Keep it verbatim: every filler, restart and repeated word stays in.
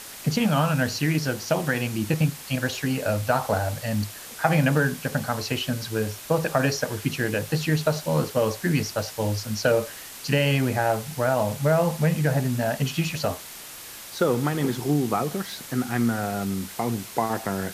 continuing on in our series of celebrating the fifteenth anniversary of Doc Lab and having a number of different conversations with both the artists that were featured at this year's festival as well as previous festivals. And so today we have Roel. Roel, why don't you go ahead and uh, introduce yourself? So my name is Roel Wouters, and I'm a founding partner